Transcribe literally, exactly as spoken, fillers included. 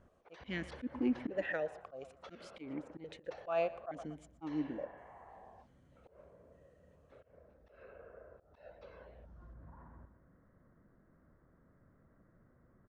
They pass quickly through the house place, upstairs, and into the quiet presence of Lydia.